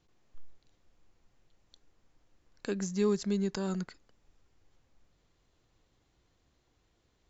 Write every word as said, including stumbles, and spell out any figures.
как сделать мини танк